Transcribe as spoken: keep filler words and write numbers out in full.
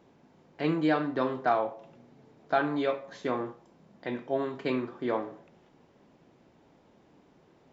Ngiam Tong Dow Tan Yeok Seong and Ong Keng Yong